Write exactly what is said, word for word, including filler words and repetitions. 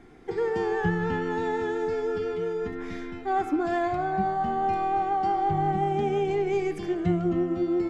As my eyelids close,